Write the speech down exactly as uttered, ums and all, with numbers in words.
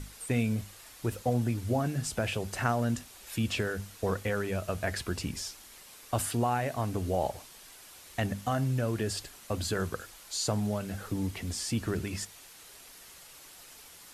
thing with only one special talent, feature, or area of expertise. A fly on the wall. An unnoticed observer. Someone who can secretly